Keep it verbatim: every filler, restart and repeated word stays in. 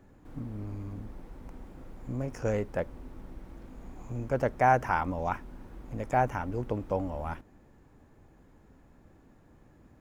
ไม่เคยแต่มึงก็จะกล้าถามเหรอวะมึงจะกล้าถามลูกตรงๆเหรอวะ